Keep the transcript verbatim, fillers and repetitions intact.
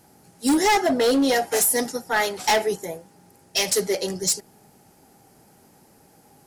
"You have a mania for simplifying everything," answered the Englishman.